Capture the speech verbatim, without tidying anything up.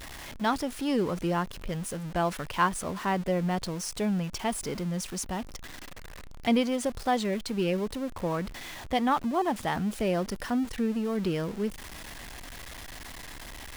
Not a few of the occupants of Belpher Castle had their mettle sternly tested in this respect, and it is a pleasure to be able to record that not one of them failed to come through the ordeal with